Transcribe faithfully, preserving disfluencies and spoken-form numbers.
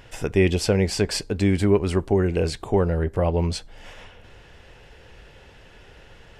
at the age of seventy-six due to what was reported as coronary problems.